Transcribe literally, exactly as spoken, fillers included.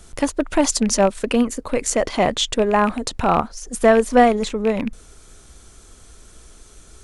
Cuthbert pressed himself against the quickset hedge to allow her to pass, as there was very little room.